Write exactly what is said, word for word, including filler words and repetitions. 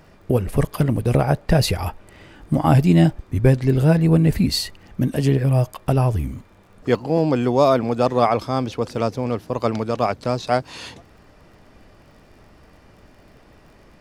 والفرقة المدرعة التاسعة، معاهدين ببذل الغالي والنفيس من أجل العراق العظيم. يقوم اللواء المدرع الخامس والثلاثون الفرقة المدرعة التاسعة